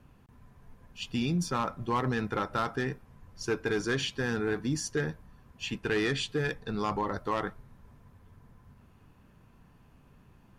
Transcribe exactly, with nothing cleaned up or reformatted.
Știința doarme în tratate, se trezește în reviste și trăiește în laboratoare.